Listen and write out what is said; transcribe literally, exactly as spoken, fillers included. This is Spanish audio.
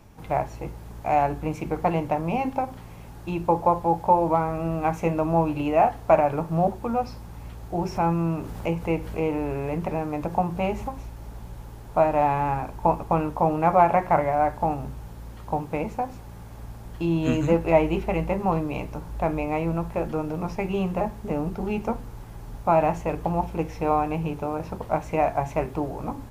clase. Al principio calentamiento y poco a poco van haciendo movilidad para los músculos. Usan este, el entrenamiento con pesas para, con, con, con una barra cargada con, con pesas y Ujú. de- hay diferentes movimientos. También hay uno que, donde uno se guinda de un tubito para hacer como flexiones y todo eso hacia, hacia el tubo, ¿no?